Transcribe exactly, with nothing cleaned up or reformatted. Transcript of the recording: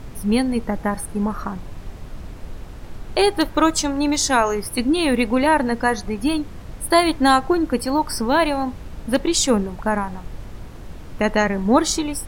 сменный татарский махан. Это, впрочем, не мешало Евстигнею регулярно каждый день ставить на огонь котелок с варевом, запрещенным Кораном. Татары морщились